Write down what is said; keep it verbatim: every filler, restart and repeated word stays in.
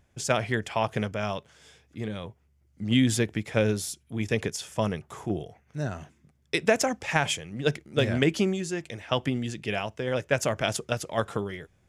Just out here talking about, you know, music because we think it's fun and cool. No. It, that's our passion. Like like yeah. making music and helping music get out there. Like that's our passion. That's our career.